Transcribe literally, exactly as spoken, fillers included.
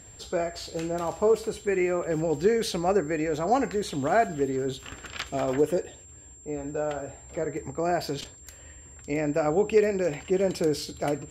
specs, and then I'll post this video, and we'll do some other videos. I want to do some riding videos uh, with it, and uh, got to get my glasses, and uh, we'll get into get into. I,